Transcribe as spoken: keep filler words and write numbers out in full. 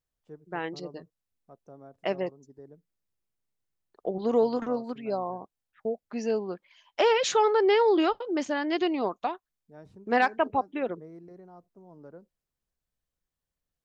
Cem'i Bence de. toplanalım. Hatta Mert'i de Evet. alalım gidelim. Olur Konu olur olur kalsın bence. ya. Çok güzel olur. E şu anda ne oluyor? Mesela ne dönüyor orada? Yani şimdi şöyle, Meraktan ben patlıyorum. maillerini attım onların.